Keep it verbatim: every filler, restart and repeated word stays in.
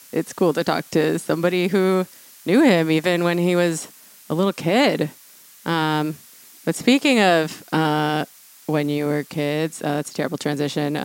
it's cool to talk to somebody who knew him even when he was a little kid. Um, but speaking of uh, when you were kids, uh, that's a terrible transition.